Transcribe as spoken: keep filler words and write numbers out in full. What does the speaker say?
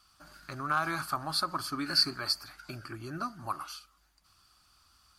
en un área famosa por su vida silvestre, incluyendo monos.